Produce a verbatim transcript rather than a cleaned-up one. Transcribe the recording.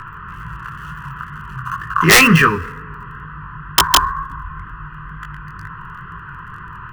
The angel.